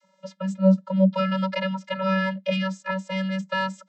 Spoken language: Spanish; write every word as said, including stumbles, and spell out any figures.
Pues, pues, nos, como pueblo no queremos que lo hagan. Ellos hacen estas